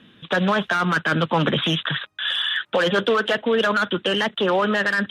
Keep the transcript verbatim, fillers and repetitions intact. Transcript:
no estaba matando congresistas. Por eso tuve que acudir a una tutela que hoy me ha garantizado